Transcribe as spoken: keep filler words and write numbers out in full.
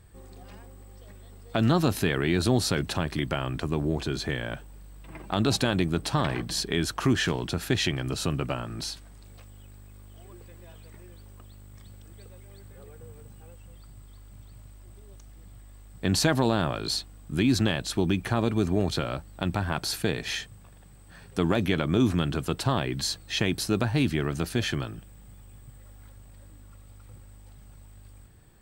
Another theory is also tightly bound to the waters here. Understanding the tides is crucial to fishing in the Sundarbans. In several hours, these nets will be covered with water and perhaps fish. The regular movement of the tides shapes the behavior of the fishermen.